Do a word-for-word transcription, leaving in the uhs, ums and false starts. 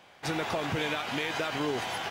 In the company that made that roof.